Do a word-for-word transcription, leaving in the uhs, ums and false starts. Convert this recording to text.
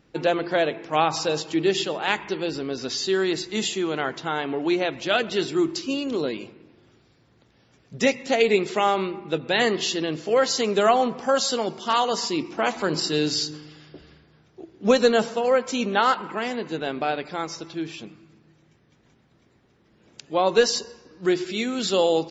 The democratic process, judicial activism is a serious issue in our time, where we have judges routinely dictating from the bench and enforcing their own personal policy preferences with an authority not granted to them by the Constitution. While this refusal